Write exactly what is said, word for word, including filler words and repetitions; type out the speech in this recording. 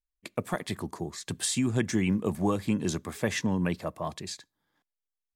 a practical course to pursue her dream of working as a professional makeup artist.